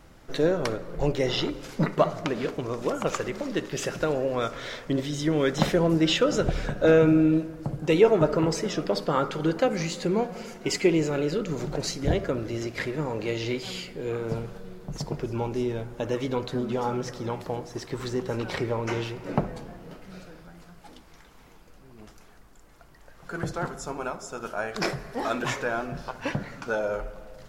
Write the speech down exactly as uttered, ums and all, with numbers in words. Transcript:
Engagés ou pas, d'ailleurs, on va voir, ça dépend, peut-être que certains auront une vision différente des choses. Euh, d'ailleurs, on va commencer, je pense, par un tour de table, justement. Est-ce que les uns les autres, vous vous considérez comme des écrivains engagés ? euh, Est-ce qu'on peut demander à David Anthony Durham ce qu'il en pense ? Est-ce que vous êtes un écrivain engagé ? Could we start with someone else so that I understand the